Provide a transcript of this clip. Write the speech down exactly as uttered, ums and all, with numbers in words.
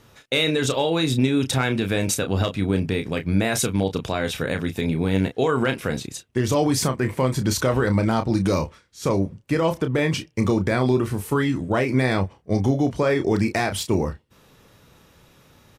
And there's always new timed events that will help you win big, like massive multipliers for everything you win, or rent frenzies. There's always something fun to discover in Monopoly Go. So get off the bench and go download it for free right now on Google Play or the App Store.